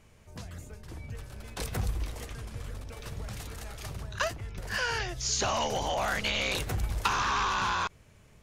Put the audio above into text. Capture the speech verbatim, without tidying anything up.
So horny! Ah!